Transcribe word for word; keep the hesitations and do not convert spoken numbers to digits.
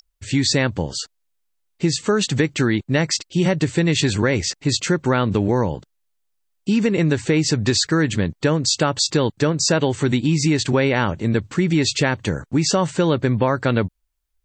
few samples. His first victory. Next, he had to finish his race, his trip round the world. Even in the face of discouragement, don't stop still, don't settle for the easiest way out. In the previous chapter, we saw Philip embark on a